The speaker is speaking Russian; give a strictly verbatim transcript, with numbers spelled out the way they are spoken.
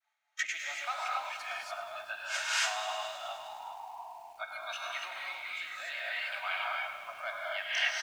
чуть-чуть рассказывал, это как немножко недолго, да, я понимаю, по крайней мере.